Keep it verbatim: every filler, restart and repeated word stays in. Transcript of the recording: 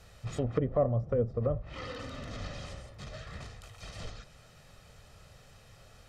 Full free farm остается, да?